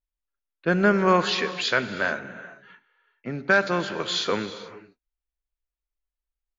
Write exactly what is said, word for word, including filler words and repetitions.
The number of ships and men in battles was some